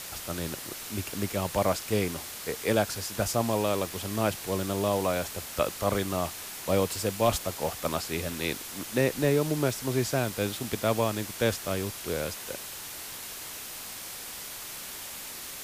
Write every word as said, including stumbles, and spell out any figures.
niin mikä on paras keino? Eläksä sitä samalla lailla kuin se naispuolinen laulaja sitä tarinaa, vai oot sä sen vastakohtana siihen, niin ne, ne ei ole mun mielestä semmosia sääntöjä, sun pitää vaan niinku testaa juttuja ja sitten